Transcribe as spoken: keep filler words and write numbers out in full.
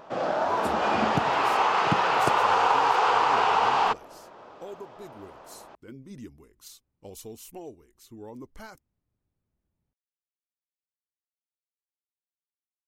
All the big wigs, then medium wigs, also small wigs who are on the path